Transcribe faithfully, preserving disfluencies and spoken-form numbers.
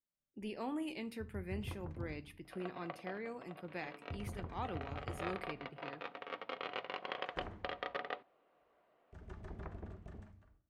The only interprovincial bridge between Ontario and Quebec east of Ottawa is located here.